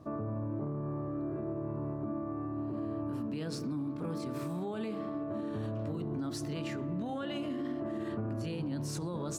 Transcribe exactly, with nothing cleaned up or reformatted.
В бездну против воли, путь навстречу боли, где нет слова